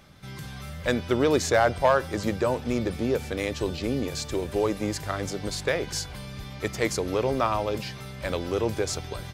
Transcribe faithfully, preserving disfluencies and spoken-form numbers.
And the really sad part is you don't need to be a financial genius to avoid these kinds of mistakes. It takes a little knowledge and a little discipline.